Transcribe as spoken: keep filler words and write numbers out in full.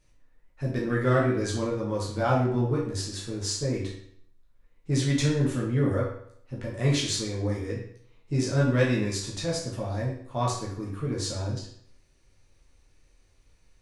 had been regarded as one of the most valuable witnesses for the state. His return from Europe had been anxiously awaited, his unreadiness to testify caustically criticized.